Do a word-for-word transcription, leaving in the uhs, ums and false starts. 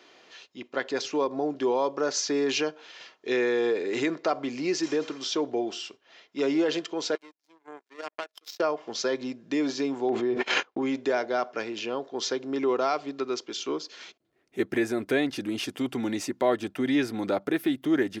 e para que a sua mão de obra seja é, rentabilize dentro do seu bolso. E aí a gente consegue desenvolver a parte social, consegue desenvolver o I D H para a região, consegue melhorar a vida das pessoas. Representante do Instituto Municipal de Turismo da Prefeitura de